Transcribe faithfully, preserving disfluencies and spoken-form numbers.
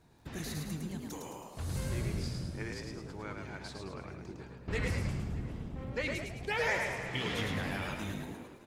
Presentimiento. Davis, he decidido que voy a viajar solo a Argentina. Davis, Davis, Davis. Lo llenará de